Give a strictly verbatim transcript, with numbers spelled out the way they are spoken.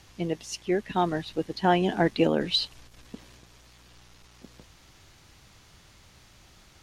in obscure commerce with Italian art dealers.